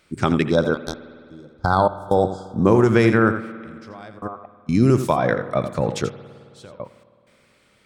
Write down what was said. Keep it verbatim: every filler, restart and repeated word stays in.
come together as a powerful motivator and driver, unifier of culture. So